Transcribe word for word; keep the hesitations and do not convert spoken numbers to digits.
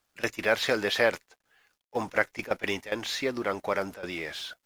retirar-se al desert, on practica penitència durant quaranta dies.